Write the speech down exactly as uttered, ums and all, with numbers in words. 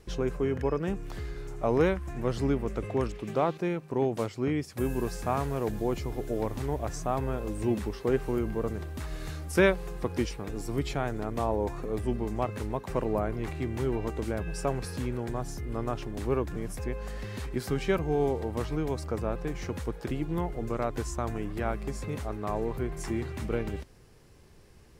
шлейфової борони. Але важливо також додати про важливість вибору саме робочого органу, а саме зубу шлейфової борони. Це фактично звичайний аналог зубів марки Макфарлайн, який ми виготовляємо самостійно у нас на нашому виробництві. І в свою чергу важливо сказати, що потрібно обирати саме якісні аналоги цих брендів.